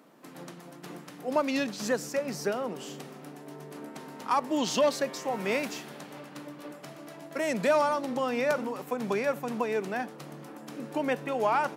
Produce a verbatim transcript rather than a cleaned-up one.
Uma menina de dezesseis anos abusou sexualmente, prendeu ela no banheiro, no, foi no banheiro, foi no banheiro, né? E cometeu o ato.